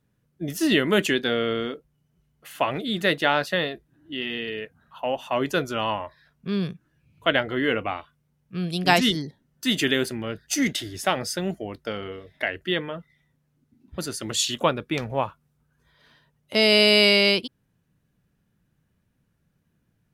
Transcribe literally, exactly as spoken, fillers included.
你自己有没有觉得防疫在家现在也好好一阵子了啊？嗯，快两个月了吧？嗯，应该是。自己, 自己觉得有什么具体上生活的改变吗？或者什么习惯的变化？诶、欸。